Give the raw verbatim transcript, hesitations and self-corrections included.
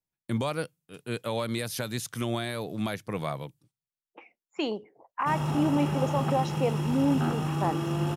Embora a O M S já disse que não é o mais provável. Sim, há aqui uma informação que eu acho que é muito importante.